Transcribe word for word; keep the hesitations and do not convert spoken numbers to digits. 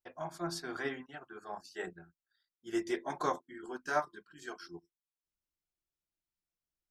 et enfin se réunirent devant Vienne. Il était encore eu retard de plusieurs jours.